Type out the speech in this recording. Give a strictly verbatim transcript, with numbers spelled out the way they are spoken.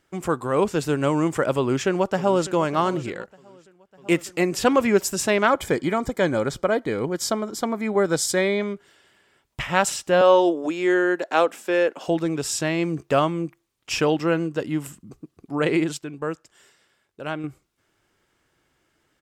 room for growth? Is there no room for evolution? What the hell is going on here? It's and some of you, it's the same outfit. You don't think I noticed, but I do. It's some of the, some of you wear the same pastel weird outfit, holding the same dumb children that you've raised and birthed. That I'm.